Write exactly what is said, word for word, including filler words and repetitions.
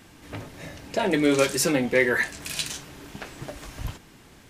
Time to move up to something bigger.